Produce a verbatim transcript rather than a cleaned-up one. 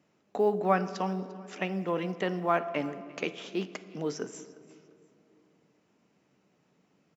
Koh Guan Song, Frank Dorrington Ward, and Catchick Moses.